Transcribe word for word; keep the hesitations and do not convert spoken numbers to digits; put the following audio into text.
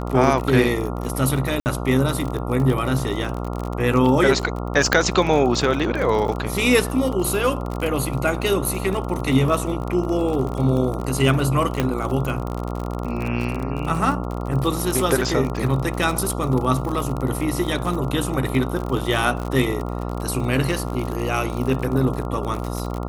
Ah, porque okay. está cerca de las piedras y te pueden llevar hacia allá. Pero oye, ¿Pero es, es casi como buceo libre o qué? Sí, es como buceo, pero sin tanque de oxígeno porque llevas un tubo como que se llama snorkel en la boca. Mm, Ajá. Entonces eso hace que, que no te canses cuando vas por la superficie. Ya cuando quieres sumergirte, pues ya te, te sumerges y ahí depende de lo que tú aguantes.